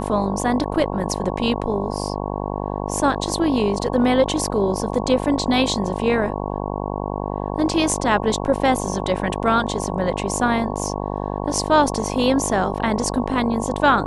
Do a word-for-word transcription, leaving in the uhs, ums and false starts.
platforms and equipments for the pupils, such as were used at the military schools of the different nations of Europe. And he established professors of different branches of military science, as fast as he himself and his companions advanced